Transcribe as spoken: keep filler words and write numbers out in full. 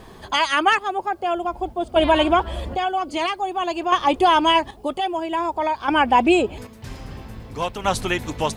আৰু আমাৰ সন্মুখত তেওঁলোকক সোধপোছ কৰিব লাগিব, তেওঁলোকক জেৰা কৰিব লাগিব। এইটো আমাৰ গোটেই মহিলাসকলৰ আমাৰ দাবী। ঘটনাস্থলীত উপস্থিত